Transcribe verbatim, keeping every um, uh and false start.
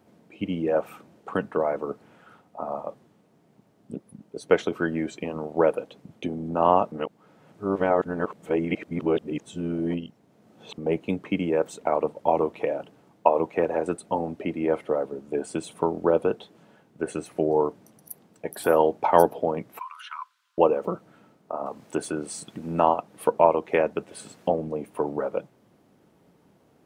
P D F print driver, uh, especially for use in Revit. Do not making P D Fs out of AutoCAD. AutoCAD has its own P D F driver. This is for Revit. This is for Excel, PowerPoint, Photoshop, whatever. Um, this is not for AutoCAD, but this is only for Revit.